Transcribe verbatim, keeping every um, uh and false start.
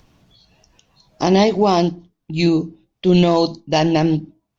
And I want you to know that I'm